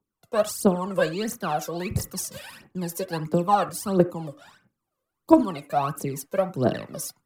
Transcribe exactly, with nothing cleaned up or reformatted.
personu vai iestāžu likstas. Mēs dzirdam to vārdu salikumu komunikācijas problēmas.